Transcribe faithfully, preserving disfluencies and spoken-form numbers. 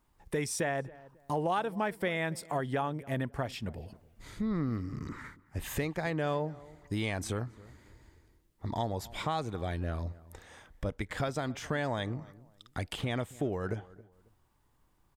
They said, a lot of my fans are young and impressionable. Hmm. I think I know the answer. I'm almost positive I know. But because I'm trailing, I can't afford